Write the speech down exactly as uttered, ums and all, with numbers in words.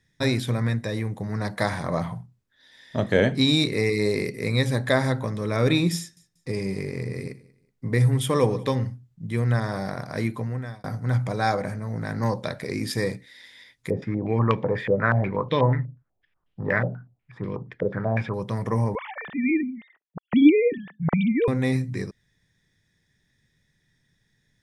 y solamente hay un, como una caja abajo. Ok. Y eh, en esa caja, cuando la abrís, eh, ves un solo botón y una, hay como una, unas palabras, ¿no? Una nota que dice que si vos lo presionás el botón, ¿ya? Si vos presionás ese botón rojo, va a recibir millones de